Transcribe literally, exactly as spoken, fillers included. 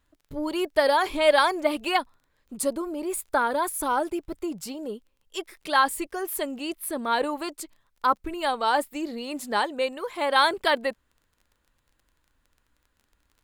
ਪੂਰੀ ਤਰ੍ਹਾਂ ਹੈਰਾਨ ਰਹਿ ਗਿਆ ਜਦੋਂ ਮੇਰੀ ਸਤਾਰਾਂ ਸਾਲ ਦੀ ਭਤੀਜੀ ਨੇ ਇੱਕ ਕਲਾਸੀਕਲ ਸੰਗੀਤ ਸਮਾਰੋਹ ਵਿੱਚ ਆਪਣੀ ਆਵਾਜ਼ ਦੀ ਰੇਂਜ ਨਾਲ ਮੈਨੂੰ ਹੈਰਾਨ ਕਰ ਦਿੱਤਾ।